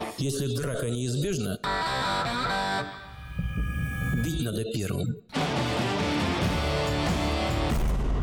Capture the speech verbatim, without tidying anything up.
Если драка неизбежна, бить надо первым.